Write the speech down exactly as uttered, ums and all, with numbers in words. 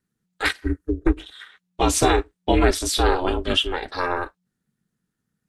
哇塞，我买次算了，我要不要去买它？